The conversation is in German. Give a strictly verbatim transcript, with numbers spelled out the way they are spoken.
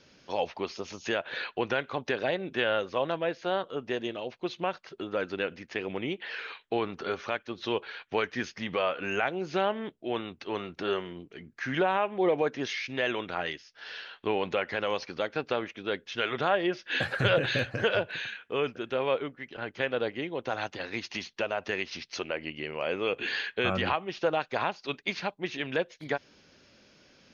Aufguss, das ist ja. Und dann kommt der rein, der Saunameister, äh, der den Aufguss macht, äh, also der, die Zeremonie, und äh, fragt uns so, wollt ihr es lieber langsam und, und ähm, kühler haben oder wollt ihr es schnell und heiß? So, und da keiner was gesagt hat, da habe ich gesagt, schnell und heiß. Und da war irgendwie keiner dagegen und dann hat er richtig, dann hat er richtig Zunder gegeben. Also, äh, die haben mich danach gehasst und ich habe mich im letzten